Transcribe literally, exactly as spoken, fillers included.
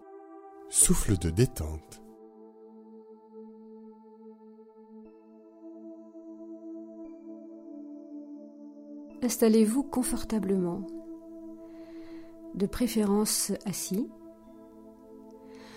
Souffle de détente. Installez-vous confortablement, de préférence assis.